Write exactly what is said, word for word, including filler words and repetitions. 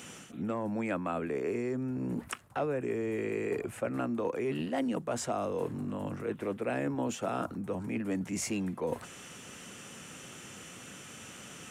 No, muy amable. Eh, a ver, eh, Fernando, el año pasado nos retrotraemos a dos mil veinticinco.